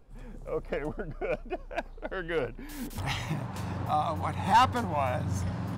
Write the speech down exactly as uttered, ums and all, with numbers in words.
Okay, we're good. We're good. uh, what happened was,